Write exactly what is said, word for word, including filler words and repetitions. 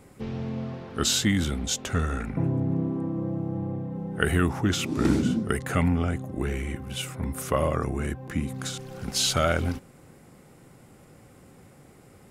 The seasons turn. I hear whispers, they come like waves from faraway peaks and silent